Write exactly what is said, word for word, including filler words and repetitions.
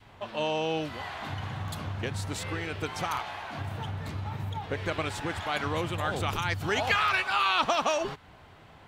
Uh-oh. Gets the screen at the top. Picked up on a switch by DeRozan. Arcs oh. a high three. Oh. Got it! Oh!